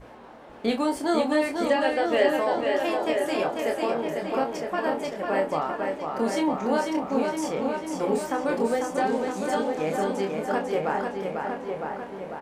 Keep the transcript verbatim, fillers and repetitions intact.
이곳은 오늘 기자간담회에서 케이티엑스 역세권, 국가체육관단지 개발과 도심 융합특구 유치, 농수산물 도매시장 이전 예정지 복합 개발